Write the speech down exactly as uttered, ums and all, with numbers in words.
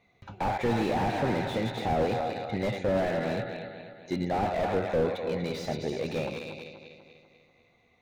After the aforementioned Kelly Nefertari did not ever vote in the assembly again.